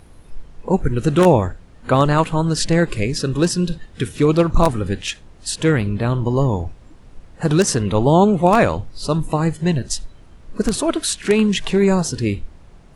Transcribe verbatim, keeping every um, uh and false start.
opened the door, gone out on the staircase, and listened to Fyodor Pavlovitch stirring down below. Had listened a long while, some five minutes, with a sort of strange curiosity,